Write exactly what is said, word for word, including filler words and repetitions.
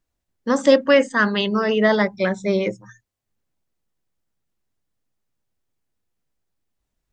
No sé, pues ameno ir a la clase esa.